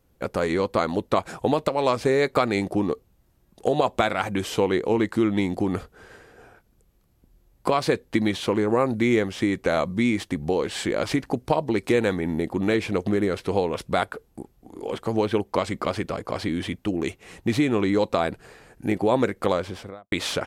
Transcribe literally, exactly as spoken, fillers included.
tai jotain, mutta omalla tavallaan se eka niin kuin, oma pärähdys oli, oli kyllä niin kuin kasetti, missä oli Run D M C:tä ja Beastie Boysia. Sitten kun Public Enemyn niin kuin Nation of Millions to Hold Us Back, olisiko voisi ollut kahdeksankymmentäkahdeksan tai kahdeksankymmentäyhdeksän tuli, niin siinä oli jotain niin kuin amerikkalaisessa räpissä